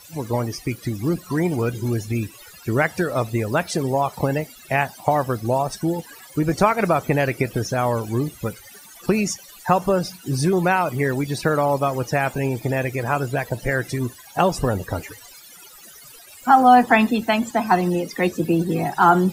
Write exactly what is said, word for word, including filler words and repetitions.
We're going to speak to Ruth Greenwood, who is the director of the Election Law Clinic at Harvard Law School. We've been talking about Connecticut this hour, Ruth, but please help us zoom out here. We just heard all about what's happening in Connecticut. How does that compare to elsewhere in the country? Hello, Frankie. Thanks for having me. It's great to be here. Um,